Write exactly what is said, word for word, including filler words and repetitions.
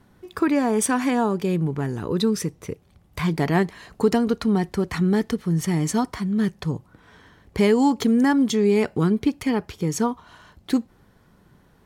코리아에서 헤어 어게인 모발라 오 종 세트, 달달한 고당도 토마토 단마토 본사에서 단마토, 배우 김남주의 원픽 테라픽에서 두